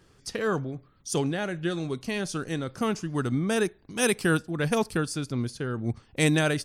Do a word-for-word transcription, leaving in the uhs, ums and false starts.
terrible. So now they're dealing with cancer in a country where the medic Medicare, where the healthcare system is terrible, and now they